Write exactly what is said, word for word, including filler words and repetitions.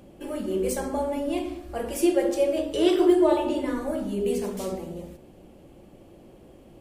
वो ये भी संभव नहीं है, और किसी बच्चे में एक भी क्वालिटी ना हो ये भी संभव नहीं है।